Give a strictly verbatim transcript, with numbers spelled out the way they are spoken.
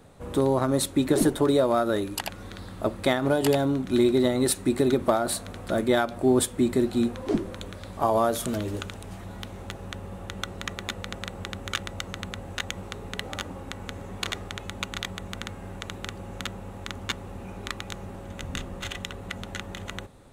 तो हमें स्पीकर से थोड़ी आवाज़ आएगी। अब कैमरा जो है हम लेके जाएंगे स्पीकर के पास ताकि आपको स्पीकर की आवाज़ सुनाई दे।